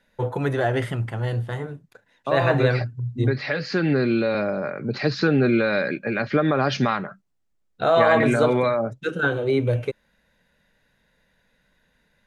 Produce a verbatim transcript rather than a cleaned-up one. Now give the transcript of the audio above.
والكوميدي بقى رخم كمان، فاهم؟ مش اي اه، حد بتح... بيعمل كوميدي. بتحس ان ال... بتحس ان ال... الافلام ملهاش معنى. اه اه يعني اللي بالظبط، هو قصتها غريبة كده.